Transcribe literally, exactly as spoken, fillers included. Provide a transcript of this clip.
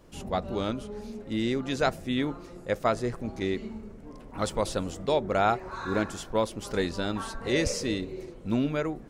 quatro anos, e o desafio é fazer com que nós possamos dobrar durante os próximos três anos esse número